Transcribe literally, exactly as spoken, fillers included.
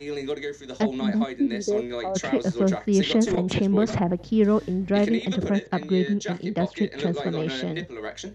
You've got to go through the whole night hiding this on like trousers or jackets. Associations and chambers have a key role in driving enterprise upgrading and industry transformation.